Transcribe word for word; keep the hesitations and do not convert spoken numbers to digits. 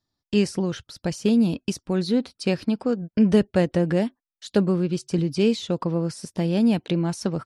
И служб спасения используют технику дэ пэ тэ гэ, чтобы вывести людей из шокового состояния при массовых